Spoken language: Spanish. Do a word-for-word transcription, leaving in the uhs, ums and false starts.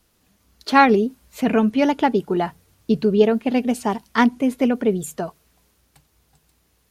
Charlie se rompió la clavícula y tuvieron que regresar antes de lo previsto.